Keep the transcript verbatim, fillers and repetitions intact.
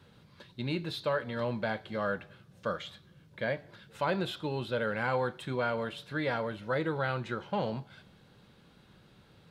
You need to start in your own backyard first, okay? Find the schools that are an hour, two hours, three hours right around your home.